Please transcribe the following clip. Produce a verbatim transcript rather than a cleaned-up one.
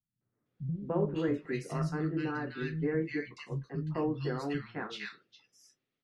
Both races are undeniably very difficult and pose their own challenges.